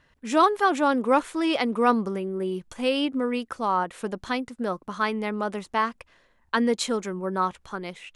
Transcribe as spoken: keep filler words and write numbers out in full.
Jean Valjean gruffly and grumblingly paid Marie-Claude for the pint of milk behind their mother's back, and the children were not punished.